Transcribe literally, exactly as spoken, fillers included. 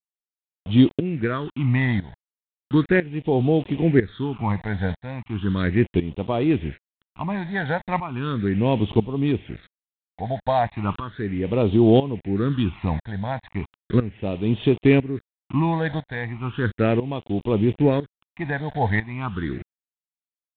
de um grau e meio. Guterres informou que conversou com representantes de mais de trinta países, a maioria já trabalhando em novos compromissos. Como parte da parceria Brasil-ONU por Ambição Climática, lançada em setembro, Lula e Guterres acertaram uma cúpula virtual que deve ocorrer em abril.